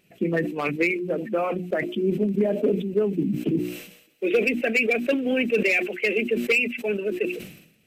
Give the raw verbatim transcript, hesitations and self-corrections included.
aqui mais uma vez, adoro estar aqui e bom dia a todos os ouvintes. Os ouvintes também gostam muito dela, porque a gente sente quando você